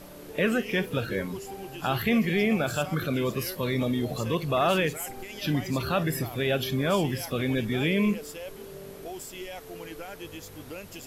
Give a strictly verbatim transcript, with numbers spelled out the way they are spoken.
איזה כיף לכם! האחים גרין, אחת מחנויות הספרים המיוחדות בארץ, שמתמחה בספרי יד שנייה ובספרים נדירים,